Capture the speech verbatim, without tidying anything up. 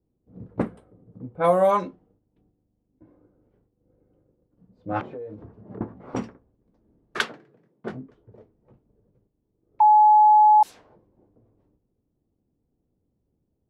And power on. Smashing. Oops.